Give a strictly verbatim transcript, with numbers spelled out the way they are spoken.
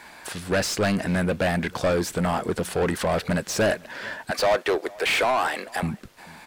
for wrestling, and then the band would close the night with a forty-five minute set. And so I'd do it with The Shine, and